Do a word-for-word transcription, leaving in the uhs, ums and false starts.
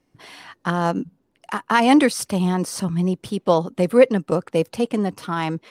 Um, I I understand so many people, they've written a book, they've taken the time